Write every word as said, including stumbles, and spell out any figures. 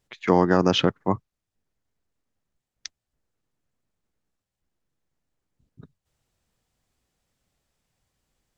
que tu regardes à chaque fois?